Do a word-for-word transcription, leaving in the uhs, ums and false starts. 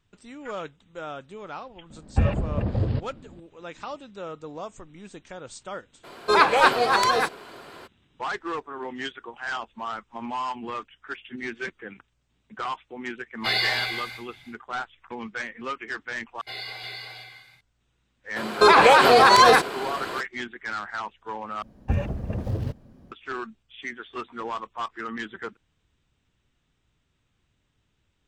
With you uh, uh, doing albums and stuff, uh, what, like, how did the the love for music kind of start? Well, I grew up in a real musical house. My my mom loved Christian music and gospel music, and my dad loved to listen to classical and Van, he loved to hear Van Clyne. And uh, there was a lot of great music in our house growing up. Sister, she just listened to a lot of popular music.